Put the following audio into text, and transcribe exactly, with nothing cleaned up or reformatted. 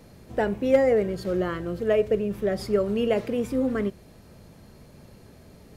Estampida de venezolanos, la hiperinflación ni la crisis humanitaria